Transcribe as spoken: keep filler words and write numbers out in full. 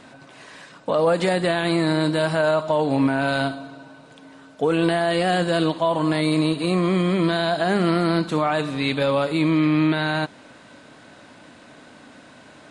ووجد عندها قوما قلنا يا ذا القرنين إما أن تعذب وإما